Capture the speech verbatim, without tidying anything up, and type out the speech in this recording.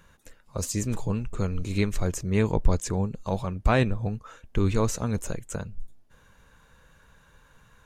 Aus diesem Grund können gegebenenfalls mehrere Operationen auch an Beinahrung durchaus angezeigt sein.